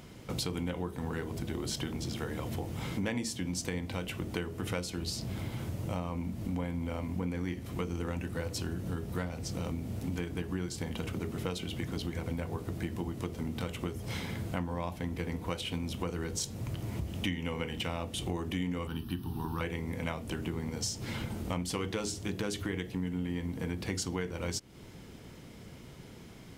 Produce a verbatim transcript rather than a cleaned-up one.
So the networking we're able to do with students is very helpful. Many students stay in touch with their professors um, when um, when they leave, whether they're undergrads or, or grads. Um, they, they really stay in touch with their professors because we have a network of people we put them in touch with, and we're often getting questions, whether it's, do you know of any jobs, or do you know of any people who are writing and out there doing this? Um, so it does it does create a community, and, and it takes away that isolation.